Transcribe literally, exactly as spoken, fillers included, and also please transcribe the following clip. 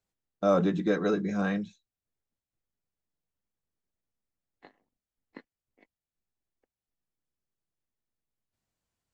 Oh, did you get really behind?